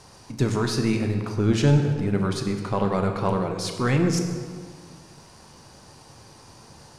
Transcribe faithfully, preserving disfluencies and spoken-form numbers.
Diversity and Inclusion at the University of Colorado, Colorado Springs.